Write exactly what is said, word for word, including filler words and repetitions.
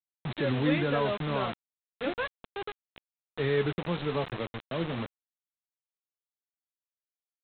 של וויד על האופנוע. בסופו של דבר חברת האוזן